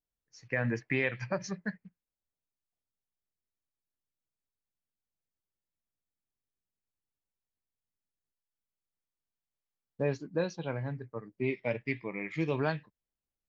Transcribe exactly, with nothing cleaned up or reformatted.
se quedan despiertos. Debe, debe ser relajante por ti, para ti por el ruido blanco.